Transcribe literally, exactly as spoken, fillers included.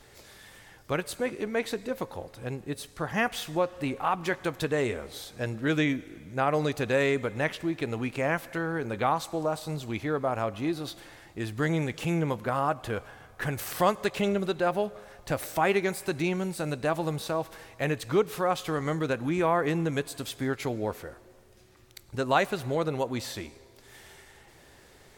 But it's make, it makes it difficult, and it's perhaps what the object of today is. And really, not only today, but next week and the week after, in the gospel lessons, we hear about how Jesus is bringing the kingdom of God to confront the kingdom of the devil, to fight against the demons and the devil himself. And it's good for us to remember that we are in the midst of spiritual warfare, that life is more than what we see.